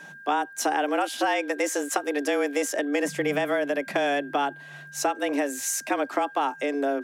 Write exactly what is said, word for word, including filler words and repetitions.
But, uh, and we're not saying that this is something to do with this administrative error that occurred, but something has come a cropper in the